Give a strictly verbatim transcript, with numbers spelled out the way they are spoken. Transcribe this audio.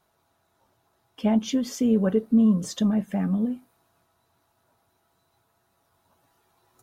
Can't you see what it means to my family?